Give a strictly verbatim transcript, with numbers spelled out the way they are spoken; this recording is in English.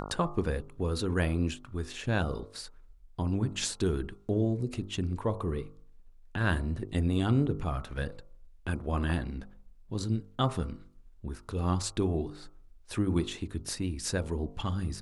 top of it was arranged with shelves, on which stood all the kitchen crockery, and in the under part of it, at one end, was an oven with glass doors, through which he could see several pies